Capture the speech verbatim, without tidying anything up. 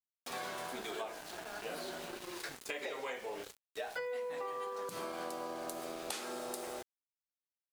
We do it. Yes. Take okay. it away, boys. Yeah.